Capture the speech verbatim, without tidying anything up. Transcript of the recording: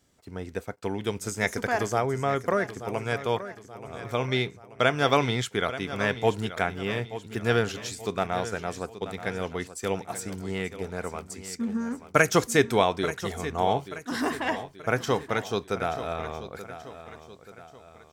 ich de facto ľuďom cez nejaké super, takéto zaujímavé projekty. Podľa mňa je to veľmi, pre mňa veľmi inšpiratívne podnikanie, keď neviem, že či to dá naozaj nazvať podnikanie, lebo ich cieľom asi nie je generovať zisk. Mm-hmm. Prečo chce tú audioknihu? No? Prečo, prečo teda... Uh,